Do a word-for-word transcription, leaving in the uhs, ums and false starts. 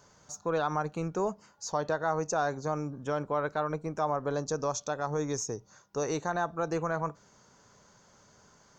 করে আমার কিন্তু ছয় টাকা হয়েছে, একজন জয়েন করার কারণে কিন্তু আমার ব্যালেন্সে দশ টাকা হয়ে গেছে। তো এখানে আপনারা দেখুন এখন